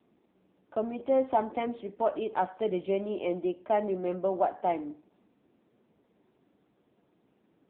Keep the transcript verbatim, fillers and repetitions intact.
Commuters sometimes report it after the journey and they can't remember what time.